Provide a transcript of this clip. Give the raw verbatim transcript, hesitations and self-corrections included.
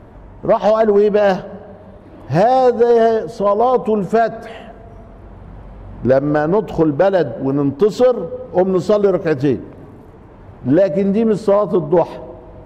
راحوا قالوا ايه بقى؟ هذا صلاة الفتح، لما ندخل بلد وننتصر قوم نصلي ركعتين، لكن دي مش صلاة الضحى.